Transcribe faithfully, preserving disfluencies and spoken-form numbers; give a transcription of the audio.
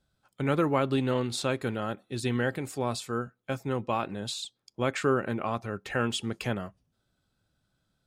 Another widely known psychonaut is the American philosopher, ethnobotanist, lecturer and author Terence McKenna.